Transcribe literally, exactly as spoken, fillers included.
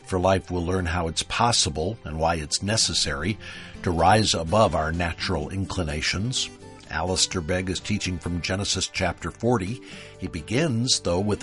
for Life, we'll learn how it's possible and why it's necessary to rise above our natural inclinations. Alistair Begg is teaching from Genesis chapter forty. He begins, though, with